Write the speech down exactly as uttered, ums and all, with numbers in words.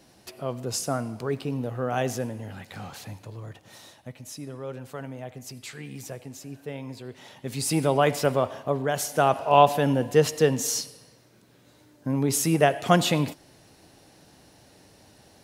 of the sun breaking the horizon, and you're like, oh, thank the Lord. I can see the road in front of me. I can see trees. I can see things. Or if you see the lights of a, a rest stop off in the distance, and we see that punching